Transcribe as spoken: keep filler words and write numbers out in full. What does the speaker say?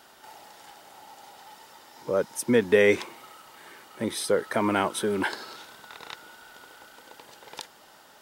But it's midday. Things start coming out soon.